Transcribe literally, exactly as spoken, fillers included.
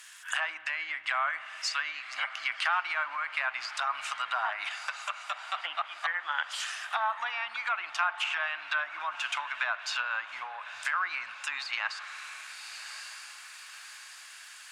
Hey, there you go. See, your, your cardio workout is done for the day. Thank you very much. Uh, Leanne, you got in touch and uh, you wanted to talk about uh, your very enthusiastic